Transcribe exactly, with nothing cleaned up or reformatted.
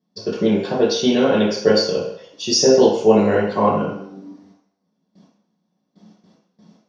Between a cappuccino and espresso, she settled for an Americano.